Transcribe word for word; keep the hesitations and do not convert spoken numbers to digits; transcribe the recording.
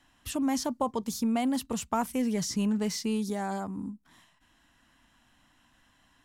μέσα από αποτυχημένες προσπάθειες για σύνδεση, για...